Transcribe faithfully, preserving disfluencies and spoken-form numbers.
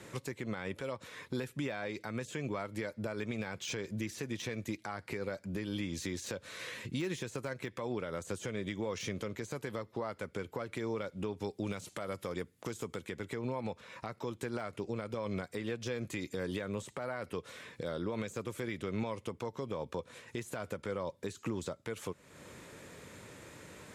forte che mai, però l'F B I ha messo in guardia dalle minacce di sedicenti hacker dell'ISIS. Ieri c'è stata anche paura alla stazione di Washington, che è stata evacuata per qualche ora dopo una sparatoria. Questo perché? Perché un uomo ha accoltellato una donna e gli agenti eh, gli hanno sparato, eh, l'uomo è stato ferito e morto poco dopo, è stata però esclusa per fortuna